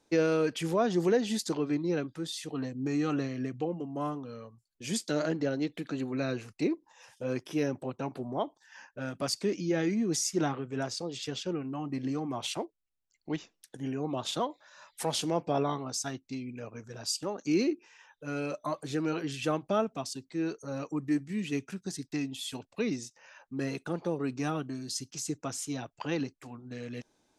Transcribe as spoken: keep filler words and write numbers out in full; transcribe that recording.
Euh, tu vois, je voulais juste revenir un peu sur les meilleurs, les, les bons moments. Euh, juste un, un dernier truc que je voulais ajouter, euh, qui est important pour moi, euh, parce qu'il y a eu aussi la révélation, je cherchais le nom de Léon Marchand, Oui, de Léon Marchand. Franchement parlant, ça a été une révélation. Et euh, en- j'aimerais- j'en parle parce que euh, au début, j'ai cru que c'était une surprise, mais quand on regarde ce qui s'est passé après les tournées,